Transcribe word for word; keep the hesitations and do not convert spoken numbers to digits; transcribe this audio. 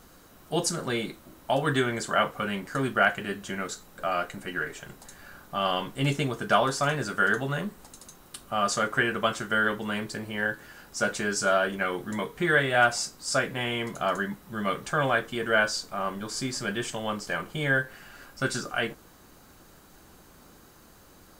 ultimately, all we're doing is we're outputting curly bracketed Juno's uh, configuration. Um, anything with a dollar sign is a variable name. Uh, so I've created a bunch of variable names in here, such as uh, you know, remote peer A S, site name, uh, re remote internal I P address. Um, you'll see some additional ones down here, such as I.